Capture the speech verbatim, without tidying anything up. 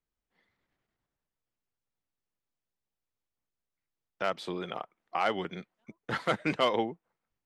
Absolutely not. I wouldn't. No.